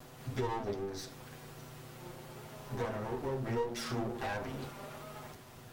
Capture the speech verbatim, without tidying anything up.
buildings that are a real true abbey.